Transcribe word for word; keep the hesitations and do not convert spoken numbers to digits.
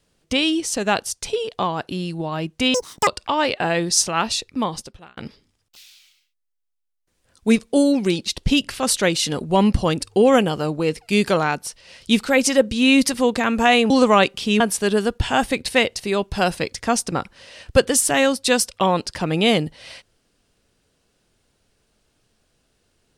D, so that's T R E Y D dot I O slash masterplan. We've all reached peak frustration at one point or another with Google Ads. You've created a beautiful campaign, all the right keywords that are the perfect fit for your perfect customer, but the sales just aren't coming in.